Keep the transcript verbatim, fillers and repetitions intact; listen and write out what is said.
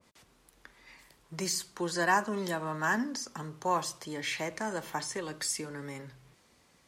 Disposarà d'un llavamans amb post i aixeta de fàcil accionament.